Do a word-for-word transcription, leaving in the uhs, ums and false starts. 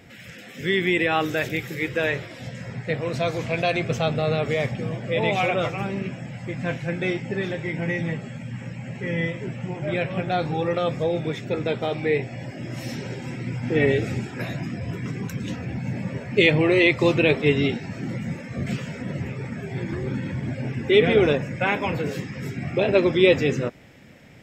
भी भी रियाल का एक कीता है तो हुण सानू ठंडा नहीं पसंद आता पाया क्यों इतना ठंडे इतने लगे खड़े ने कि ठंडा गोलना बहुत मुश्किल का काम है। ये हुण एक उधर रखे जी ये भी होना है कौन सा मैं तो को भी अच्छे सा